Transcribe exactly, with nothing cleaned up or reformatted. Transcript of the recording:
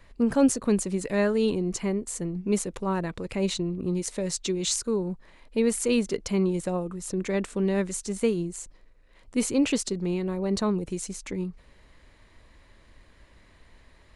In consequence of his early, intense and misapplied application in his first Jewish school, he was seized at ten years old with some dreadful nervous disease. This interested me, and I went on with his history.